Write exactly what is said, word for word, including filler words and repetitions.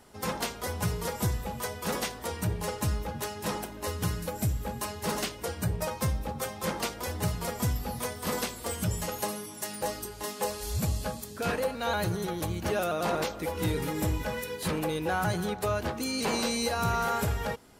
करे नाही इज्जत केहू सुने नाही बतिया